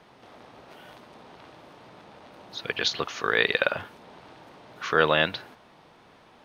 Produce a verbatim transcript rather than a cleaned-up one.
So I just look for a uh, for a land.